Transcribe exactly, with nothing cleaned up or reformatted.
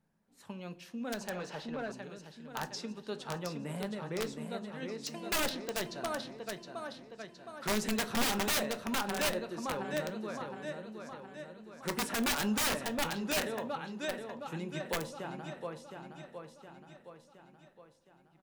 성령 충만한 삶을 사시는 분들은 아침부터 저녁 내내 매 순간을 책망하실 때가 있잖아요. 그런 생각하면 안 돼. 생각하면 안 돼. 나는 거예요. 그렇게 살면 안 돼. 살면 안 돼. 살면 안 돼. 주님 기뻐하시지 않아. 기뻐하시지 않아. 기뻐하시지 않아. 기뻐하시지 않아.